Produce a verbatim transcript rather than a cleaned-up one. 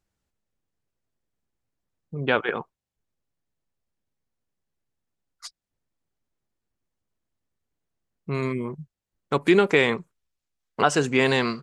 Ya veo. Mm, opino que haces bien en